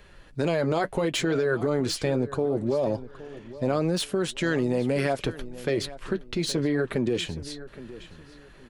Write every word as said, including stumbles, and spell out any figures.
then I am not quite sure they are going to stand the cold well, and on this first journey they may have to face pretty severe conditions.